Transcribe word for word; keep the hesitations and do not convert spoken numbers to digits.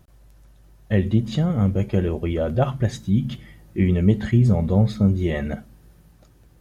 Elle détient un baccalauréat d'arts plastiques et une maîtrise en danse indienne.